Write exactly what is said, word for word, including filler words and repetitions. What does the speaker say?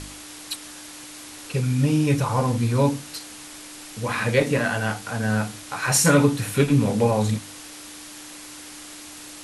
كمية عربيات وحاجات، يعني انا انا حاسس ان انا كنت في فيلم، والله العظيم.